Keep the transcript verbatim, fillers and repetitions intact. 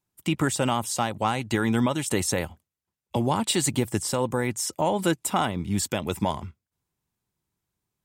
fifty percent off site-wide during their Mother's Day sale. A watch is a gift that celebrates all the time you spent with Mom.